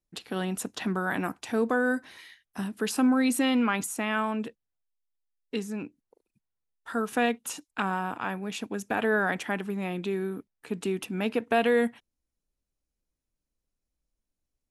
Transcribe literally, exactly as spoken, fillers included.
particularly in September and October. Uh, for some reason, my sound isn't perfect. Uh, I wish it was better. I tried everything I do could do to make it better.